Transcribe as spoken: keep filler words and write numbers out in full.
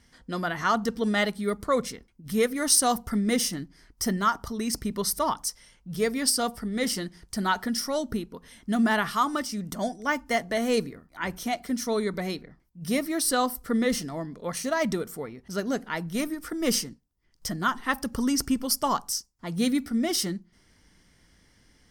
No matter how diplomatic you approach it, give yourself permission to not police people's thoughts. Give yourself permission to not control people, no matter how much you don't like that behavior. I can't control your behavior. Give yourself permission, or, or should I do it for you? It's like, look, I give you permission to not have to police people's thoughts. I give you permission